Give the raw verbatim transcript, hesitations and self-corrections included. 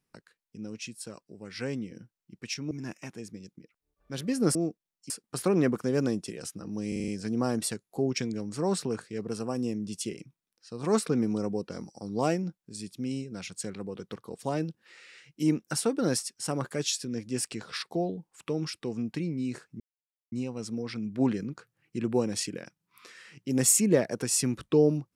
и научиться уважению, и почему именно это изменит мир. Наш бизнес ну, построен необыкновенно интересно. Мы занимаемся коучингом взрослых и образованием детей. Со взрослыми мы работаем онлайн, с детьми наша цель работать только офлайн. И особенность самых качественных детских школ в том, что внутри них невозможен буллинг и любое насилие. И насилие — это симптом